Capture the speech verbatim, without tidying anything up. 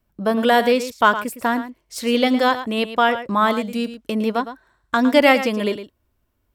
ബംഗ്ലാദേശ്, പാകിസ്ഥാൻ, ശ്രീലങ്ക, നേപ്പാൾ, മാലിദ്വീപ് എന്നിവ അംഗരാജ്യങ്ങളിൽ